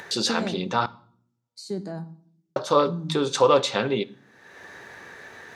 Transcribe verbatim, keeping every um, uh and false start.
是产品，它是的，筹就是筹到钱里。